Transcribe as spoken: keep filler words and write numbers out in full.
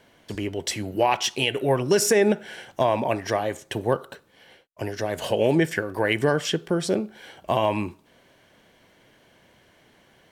to be able to watch and or listen um, on your drive to work, on your drive home if you're a graveyard shift person. Um,